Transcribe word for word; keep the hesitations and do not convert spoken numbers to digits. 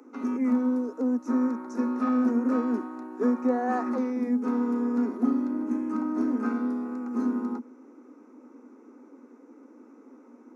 映ってくる深いブルー